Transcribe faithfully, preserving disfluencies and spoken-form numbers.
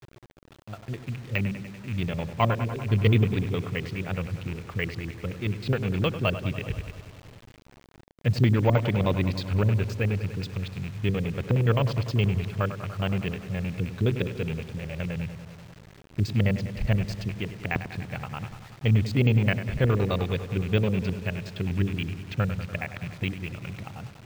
and, you know, Art debatably go crazy. I don't think he went crazy, but it certainly looked like he did. And so you're watching all these horrendous things that this person is doing, but then you're also seeing his heart behind it and the good that's in this man, and this man's attempts to get back to God. And you're seeing that parallel with the villain's attempts to really turn his back completely on God.